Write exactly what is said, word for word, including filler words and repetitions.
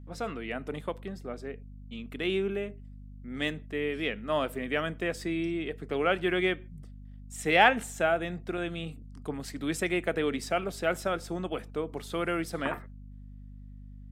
pasando. Y Anthony Hopkins lo hace increíblemente bien. No, definitivamente así espectacular. Yo creo que se alza dentro de mi... Como si tuviese que categorizarlo, se alza al segundo puesto por sobre Riz Ahmed.